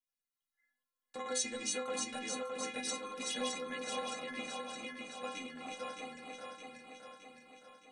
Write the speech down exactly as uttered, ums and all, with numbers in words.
Però que siga millor que l'anterior, que l'anterior, que pitjor, almenys,